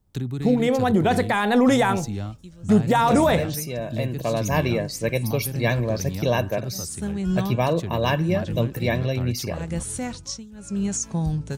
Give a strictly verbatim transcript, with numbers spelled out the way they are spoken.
พรุ่งนี้มันวันหยุดราชการนะรู้หรือยังหยุดยาวด้วย entre les àrees d'aquests dos triangles equilàters equival a l'àrea del triangle inicial